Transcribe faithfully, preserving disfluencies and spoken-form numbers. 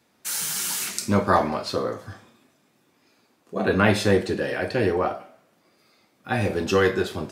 No problem whatsoever. What a nice shave today. I tell you what, I have enjoyed this one.